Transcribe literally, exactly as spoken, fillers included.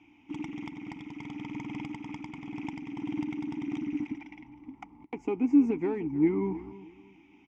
So this is a very new